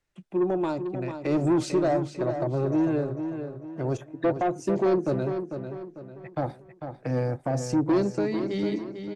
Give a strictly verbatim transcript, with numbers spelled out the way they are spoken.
por uma máquina, é a velocidade que ela estava a dizer. Eu acho que até faço cinquenta, né? Ah, é, faço cinquenta e,